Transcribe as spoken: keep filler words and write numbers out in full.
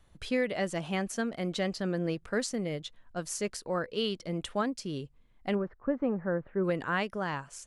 appeared as a handsome and gentlemanly personage of six or eight and twenty, and was quizzing her through an eyeglass.